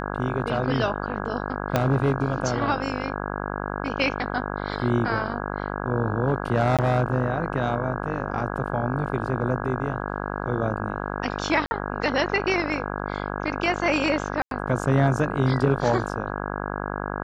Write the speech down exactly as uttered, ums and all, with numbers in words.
ठीक है, बिल्कुल चाबी लॉक कर दो। चाबी फेंक दूं मैं ताला? चाबी भी ठीक है। हाँ ओहो क्या बात है यार, क्या बात है, आज तो फॉर्म में फिर से गलत दे दिया। कोई बात नहीं। क्या गलत है ये भी? फिर क्या सही है इसका? इसका सही आंसर एंजल फॉल्स है।